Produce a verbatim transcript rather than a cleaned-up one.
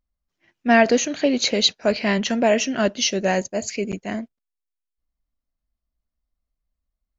مرداشون خیلی چشم پاکن چون براشون عادی شده از بس که دیدن